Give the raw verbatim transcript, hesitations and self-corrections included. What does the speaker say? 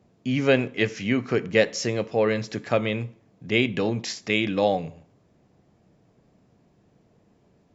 Even if you could get Singaporeans to come in, they don't stay long.